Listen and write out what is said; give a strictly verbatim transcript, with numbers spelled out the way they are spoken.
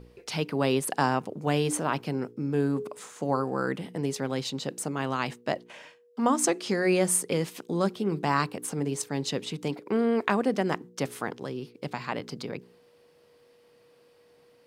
takeaways of ways that I can move forward in these relationships in my life. But I'm also curious if looking back at some of these friendships, you think, mm, I would have done that differently if I had it to do it.